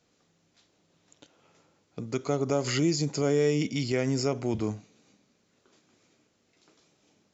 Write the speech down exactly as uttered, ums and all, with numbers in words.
да когда в жизни твоя и я не забуду